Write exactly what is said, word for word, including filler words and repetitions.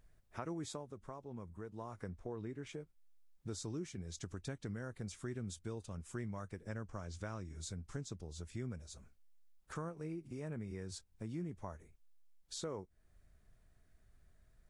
How do we solve the problem of gridlock and poor leadership? The solution is to protect Americans' freedoms built on free market enterprise values and principles of humanism. Currently, the enemy is a uniparty. So,